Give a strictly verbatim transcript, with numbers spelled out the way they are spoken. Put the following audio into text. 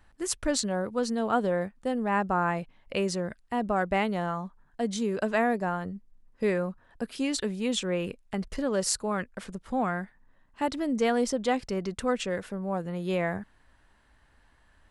This prisoner was no other than Rabbi Azer Abarbanel, a Jew of Aragon, who, accused of usury and pitiless scorn for the poor, had been daily subjected to torture for more than a year.